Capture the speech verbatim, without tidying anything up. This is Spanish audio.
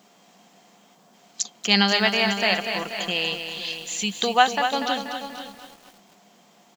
Que no debería ser, porque si tú vas a con tu